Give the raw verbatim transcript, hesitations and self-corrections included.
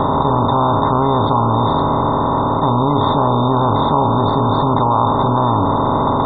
have careers on this, and you say you have solved this in a single afternoon.